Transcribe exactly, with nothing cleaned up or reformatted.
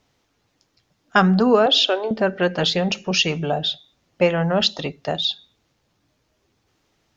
Ambdues són interpretacions possibles, però no estrictes.